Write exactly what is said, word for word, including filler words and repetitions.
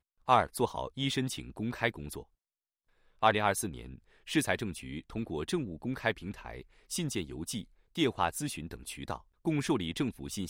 二、做好一申请公开工作。二零二四年，市财政局通过政务公开平台、信件邮寄、电话咨询等渠道，共受理政府信息